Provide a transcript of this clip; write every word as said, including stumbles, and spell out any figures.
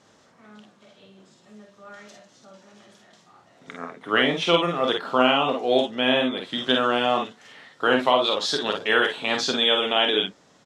crown of the age, and the glory of children is their father. Uh, grandchildren are the crown of old men, like you've been around. Grandfathers, I was sitting with Eric Hansen the other night at a